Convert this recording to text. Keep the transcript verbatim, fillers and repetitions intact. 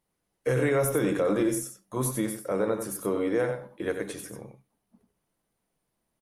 Herri Gaztedik, aldiz, guztiz alderantzizko bidea irakatsi zigun.